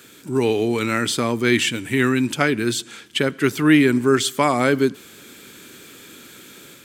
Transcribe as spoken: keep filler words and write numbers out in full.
role in our salvation. Here in Titus chapter three and verse five, it